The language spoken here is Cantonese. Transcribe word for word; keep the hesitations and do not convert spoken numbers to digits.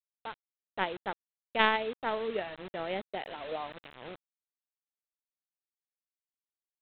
北第十街收養咗一隻流浪狗。